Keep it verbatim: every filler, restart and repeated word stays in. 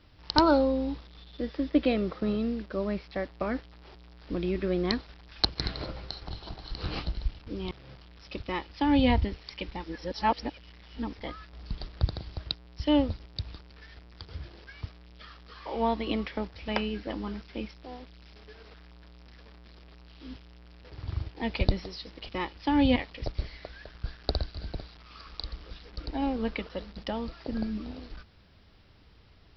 Hello, this is the Game Queen. Go away, start bar. What are you doing there? Yeah, skip that. Sorry you had to skip that. Was it stop? No, it's dead. So, while the intro plays, I want to say stuff. Okay, this is just the cat. Sorry, actors. Oh, look, it's a dolphin.